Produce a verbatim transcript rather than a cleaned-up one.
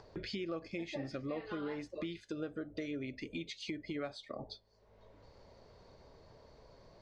Q P locations have locally raised beef delivered daily to each Q P restaurant.